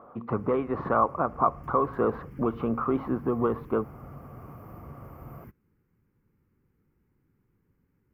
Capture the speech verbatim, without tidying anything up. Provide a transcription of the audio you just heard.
to beta cell apoptosis, which increases the risk of